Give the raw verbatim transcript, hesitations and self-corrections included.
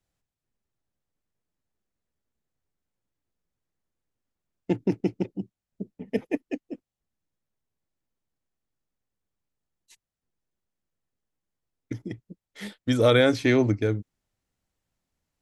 Biz arayan şey olduk ya.